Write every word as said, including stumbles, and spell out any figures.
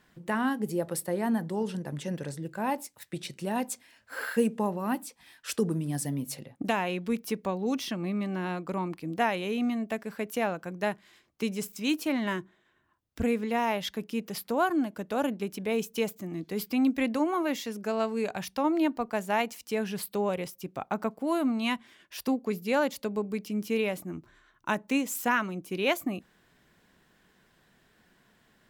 Та, где я постоянно должен там чем-то развлекать, впечатлять, хайповать, чтобы меня заметили. Да, и быть типа лучшим, именно громким. Да, я именно так и хотела, когда ты действительно проявляешь какие-то стороны, которые для тебя естественные. То есть ты не придумываешь из головы, а что мне показать в тех же сторис, типа, а какую мне штуку сделать, чтобы быть интересным. А ты сам интересный.